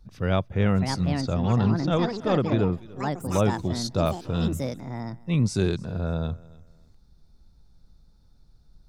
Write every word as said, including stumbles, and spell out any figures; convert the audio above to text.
for our parents, for our parents and so on. And, and so, so it's got a bit of local, local stuff and, stuff and things that... Uh, things that uh,